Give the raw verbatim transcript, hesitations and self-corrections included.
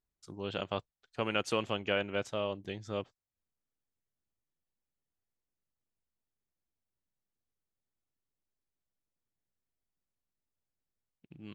So, wo ich einfach eine Kombination von geilem Wetter und Dings habe.